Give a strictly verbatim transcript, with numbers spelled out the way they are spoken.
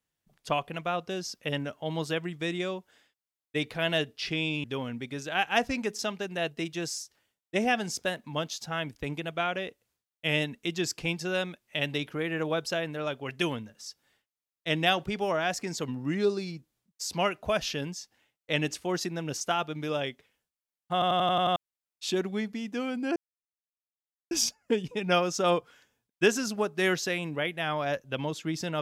talking about this, and almost every video they kind of change doing, because I, I think it's something that they just they haven't spent much time thinking about it, and it just came to them, and they created a website, and they're like, we're doing this. And now people are asking some really smart questions, and it's forcing them to stop and be like, uh, should we be doing this? You know, so this is what they're saying right now at the most recent